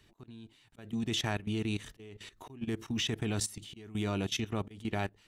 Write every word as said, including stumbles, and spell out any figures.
کنی و دود چربی ریخته کل پوش پلاستیکی روی آلاچیق را بگیرد